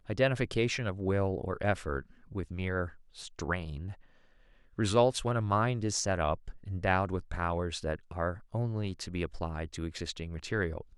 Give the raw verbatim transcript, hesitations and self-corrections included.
Identification of will or effort with mere strain results when a mind is set up, endowed with powers that are only to be applied to existing material.